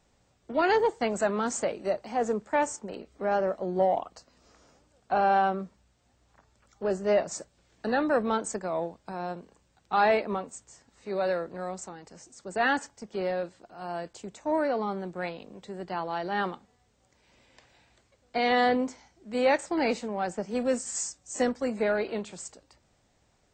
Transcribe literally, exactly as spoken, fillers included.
One of the things I must say that has impressed me rather a lot um, was this. A number of months ago, um, I, amongst a few other neuroscientists, was asked to give a tutorial on the brain to the Dalai Lama. And the explanation was that he was simply very interested.